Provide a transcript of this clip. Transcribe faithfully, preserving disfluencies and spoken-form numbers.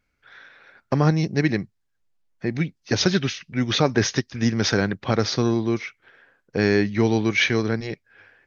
Ama hani ne bileyim, hani bu ya sadece dus- duygusal destek de değil, mesela hani parasal olur, e, yol olur, şey olur, hani